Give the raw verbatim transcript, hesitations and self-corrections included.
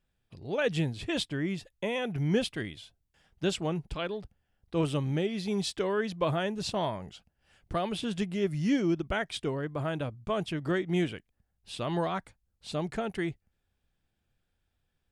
Legends, Histories, and Mysteries. This one, titled Those Amazing Stories Behind the Songs, promises to give you the backstory behind a bunch of great music. Some rock, some country.